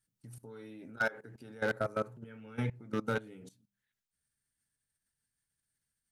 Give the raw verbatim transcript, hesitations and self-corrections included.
que foi na época que ele era casado com minha mãe e cuidou da gente.